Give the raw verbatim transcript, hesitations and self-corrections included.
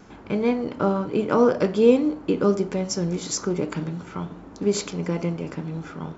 and then uh, it all again it all depends on which school they're coming from which kindergarten they're coming from